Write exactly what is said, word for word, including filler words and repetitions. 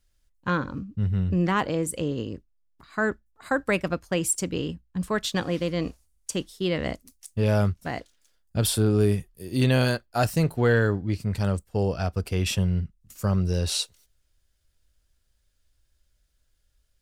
Um, mm-hmm. And that is a heart heartbreak of a place to be. Unfortunately, they didn't take heed of it. Yeah. But absolutely. You know, I think where we can kind of pull application from this